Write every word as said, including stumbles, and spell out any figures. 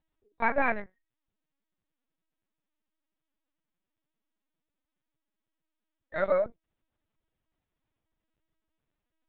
pagar, né? Aham.